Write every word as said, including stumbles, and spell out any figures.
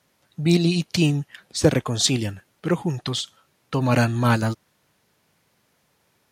Billy y Tim se reconcilian, pero juntos tomarán malas decisiones.